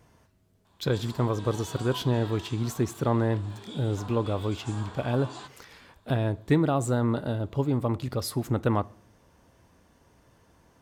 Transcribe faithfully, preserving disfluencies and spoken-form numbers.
Cześć, witam Was bardzo serdecznie. Wojciech Gil z tej strony, z bloga wojciech gil kropka p l. Tym razem powiem Wam kilka słów na temat